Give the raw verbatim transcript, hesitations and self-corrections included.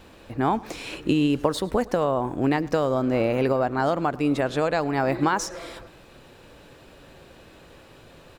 ¿no? Y por supuesto un acto donde el gobernador Martín Yarlora una vez más